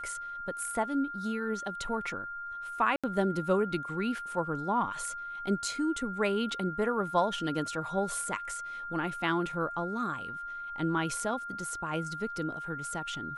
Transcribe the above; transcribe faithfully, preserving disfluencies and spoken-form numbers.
weeks, but seven years of torture, five of them devoted to grief for her loss, and two to rage and bitter revulsion against her whole sex when I found her alive, and myself the despised victim of her deception.